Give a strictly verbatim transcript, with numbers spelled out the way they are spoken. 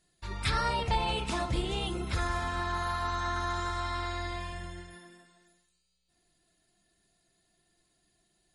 台北调频台。